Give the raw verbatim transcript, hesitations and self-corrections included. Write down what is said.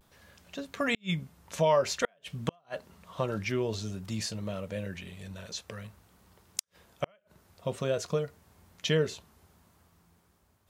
which is a pretty far stretch, but one hundred joules is a decent amount of energy in that spring. All right, hopefully that's clear. Cheers.